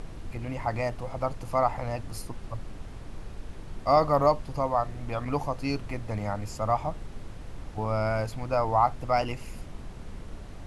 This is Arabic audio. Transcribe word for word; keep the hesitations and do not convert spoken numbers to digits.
كلوني حاجات، وحضرت فرح هناك بالصدفة. اه جربته طبعا، بيعملوه خطير جدا يعني الصراحة. واسمه ده، وقعدت بقى الف